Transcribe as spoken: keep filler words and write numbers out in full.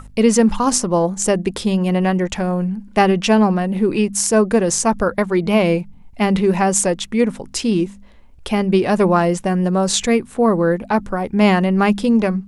"It is impossible," said the king in an undertone, "that a gentleman who eats so good a supper every day, and who has such beautiful teeth, can be otherwise than the most straightforward, upright man in my kingdom."